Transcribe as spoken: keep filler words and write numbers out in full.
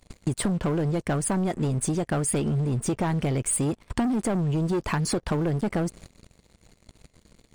熱衷討論一九三一年至一九四五年之間嘅歷史，但係就唔願意坦率討論一九